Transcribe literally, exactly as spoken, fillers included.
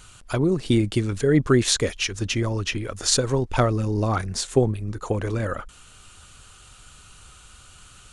I will here give a very brief sketch of the geology of the several parallel lines forming the Cordillera.